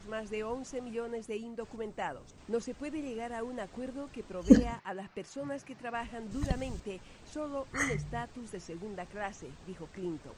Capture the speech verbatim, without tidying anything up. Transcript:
más de once millones de indocumentados. No se puede llegar a un acuerdo que provea a las personas que trabajan duramente solo un estatus de segunda clase, dijo Clinton.